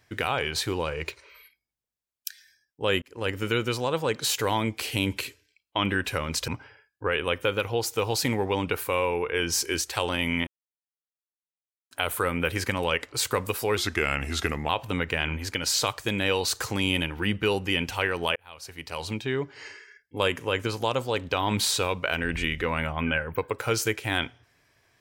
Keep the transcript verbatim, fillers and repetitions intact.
guys who like like like there, there's a lot of like strong kink undertones to them, right? Like that that whole the whole scene where Willem Dafoe is is telling Ephraim that he's gonna like scrub the floors again, he's gonna mop them again, he's gonna suck the nails clean and rebuild the entire lighthouse if he tells him to. Like like there's a lot of like dom sub energy going on there, but because they can't